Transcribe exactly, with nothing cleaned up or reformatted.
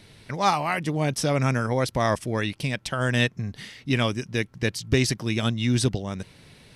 And wow, why'd you want seven hundred horsepower for? You can't turn it, and you know, the, the, that's basically unusable on the